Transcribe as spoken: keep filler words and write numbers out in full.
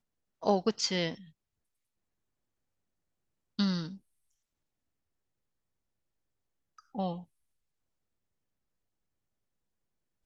어, 그치. 응, 어,